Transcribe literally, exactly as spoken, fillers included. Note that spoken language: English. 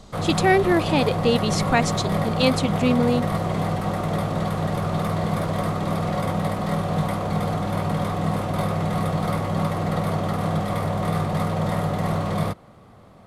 She turned her head at Davy's question and answered dreamily,